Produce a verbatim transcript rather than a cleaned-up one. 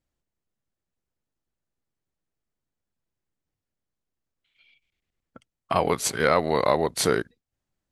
I would say I would I would take